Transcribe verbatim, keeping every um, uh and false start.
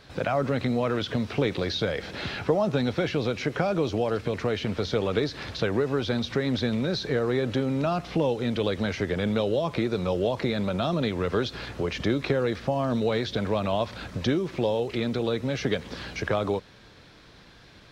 that our drinking water is completely safe. For one thing, officials at Chicago's water filtration facilities say rivers and streams in this area do not flow into Lake Michigan. In Milwaukee, the Milwaukee and Menominee rivers, which do carry farm waste and runoff, do flow into Lake Michigan. Chicago